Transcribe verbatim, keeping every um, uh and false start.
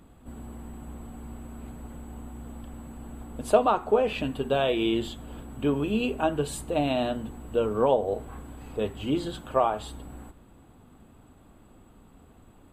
And so my question today is, do we understand the role that Jesus Christ